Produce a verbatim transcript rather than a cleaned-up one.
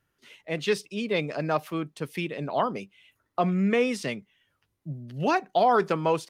and just eating enough food to feed an army. Amazing. What are the most